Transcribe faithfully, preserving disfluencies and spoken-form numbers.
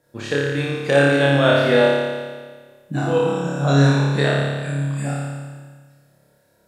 مشد كاملا وافيا. نعم هذا رقية رقية